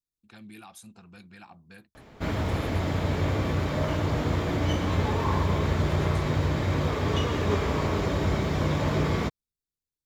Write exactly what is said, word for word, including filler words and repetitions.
كان بيلعب سنتر باك، بيلعب باك.